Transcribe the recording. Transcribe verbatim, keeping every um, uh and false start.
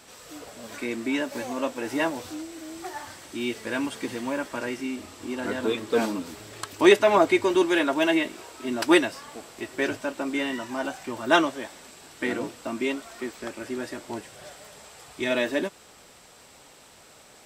que en vida pues no lo apreciamos y esperamos que se muera para ahí sí ir allá a lamentarnos. Hoy estamos aquí con Dulber en las buenas y en las buenas, espero estar también en las malas, que ojalá no sea, pero también que se reciba ese apoyo y agradecerle.